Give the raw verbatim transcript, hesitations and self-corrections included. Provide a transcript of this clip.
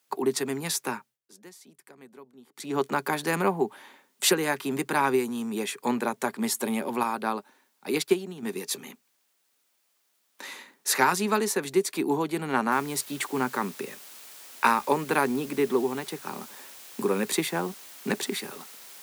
k ulicemi města, s desítkami drobných příhod na každém rohu, všelijakým vyprávěním, jež Ondra tak mistrně ovládal, a ještě jinými věcmi. Scházívali se vždycky u hodin na náměstíčku na kampě. A Ondra nikdy dlouho nečekal. Kdo nepřišel, nepřišel.